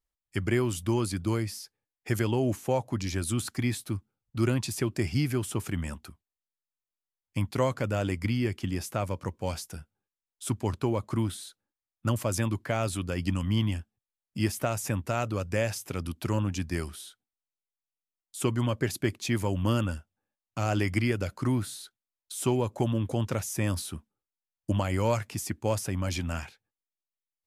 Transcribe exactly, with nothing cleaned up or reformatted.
Hebreus doze, dois, revelou o foco de Jesus Cristo durante seu terrível sofrimento. Em troca da alegria que lhe estava proposta, suportou a cruz, não fazendo caso da ignomínia, e está assentado à destra do trono de Deus. Sob uma perspectiva humana, a alegria da cruz soa como um contrassenso, o maior que se possa imaginar.